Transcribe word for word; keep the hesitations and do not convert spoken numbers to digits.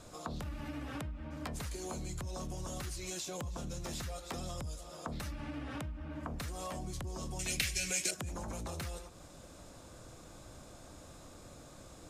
Fucking with me, call up on the Uzi and show up and then they shot down. My homies pull up on your dick and make that thing go grata-ta.